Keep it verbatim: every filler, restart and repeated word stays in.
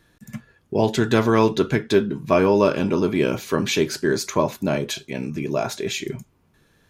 Walter Deverell depicted Viola and Olivia from Shakespeare's Twelfth Night in the last issue.